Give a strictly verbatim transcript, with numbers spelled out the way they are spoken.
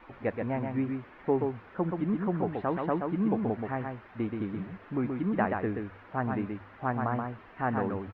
gạch ngang duy, phone không chín không một sáu sáu chín một một hai, địa chỉ mười chín Đại Từ, Hoàng Liệt, Hoàng Mai, Hà Nội.